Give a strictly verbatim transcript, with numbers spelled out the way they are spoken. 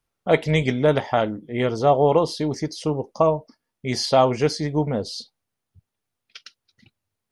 Akken i yella lḥal, yerza ɣur-s, iwet-it s ubeqqa, yesseɛwej-as i gma-s.